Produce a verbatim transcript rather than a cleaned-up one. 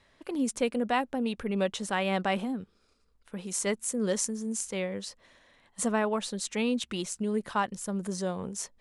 I reckon he's taken aback by me pretty much as I am by him, for he sits and listens and stares, as if I were some strange beast newly caught in some of the zones,